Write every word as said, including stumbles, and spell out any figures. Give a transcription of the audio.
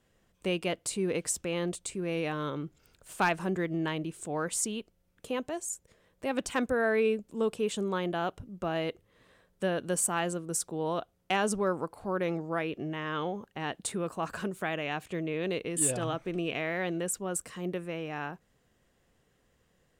they get to expand to a um, five hundred ninety-four seat campus. They have a temporary location lined up, but the the size of the school, as we're recording right now at two o'clock on Friday afternoon, it is yeah. still up in the air. And this was kind of a uh,